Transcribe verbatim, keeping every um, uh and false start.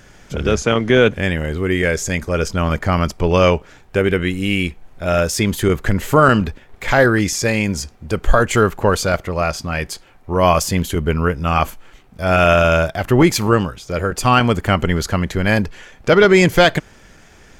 That does sound good. Anyways, what do you guys think? Let us know in the comments below. W W E uh, seems to have confirmed Kairi Sane's departure, of course, after last night's Raw. Seems to have been written off uh, after weeks of rumors that her time with the company was coming to an end. W W E, in fact...